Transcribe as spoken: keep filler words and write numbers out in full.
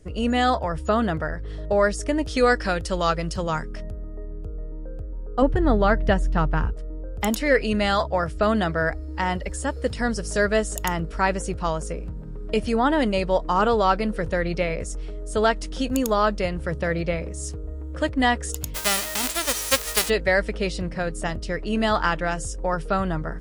email or phone number, or scan the Q R code to log into Lark. Open the Lark desktop app. Enter your email or phone number and accept the terms of service and privacy policy. If you want to enable auto login for thirty days, select Keep Me Logged In for thirty days. Click Next, then enter the six-digit verification code sent to your email address or phone number.